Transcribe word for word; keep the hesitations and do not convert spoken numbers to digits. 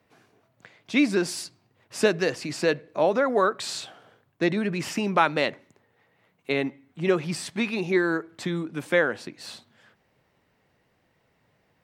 Jesus said this. He said, all their works they do to be seen by men. And, you know, he's speaking here to the Pharisees.